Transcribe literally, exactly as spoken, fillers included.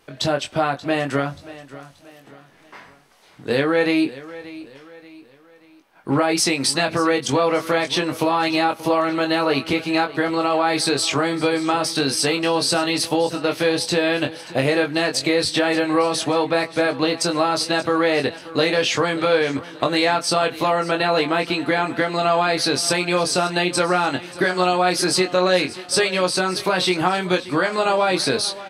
Touch Park Mandurah. They're ready. Racing, Snapper Reds, Welter Fraction, flying out, Florin Manelli, kicking up Gremlin Oasis, Shroom Boom Musters, Senior Sun is fourth at the first turn, ahead of Nat's Guest, Jaden Ross, well back Bab Blitz and last Snapper Red, leader Shroom Boom, on the outside Florin Manelli, making ground Gremlin Oasis, Senior Sun needs a run, Gremlin Oasis hit the lead, Senior Sun's flashing home but Gremlin Oasis